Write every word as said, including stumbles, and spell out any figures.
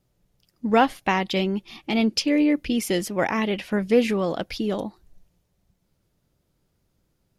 Rough badging and interior pieces were added for visual appeal.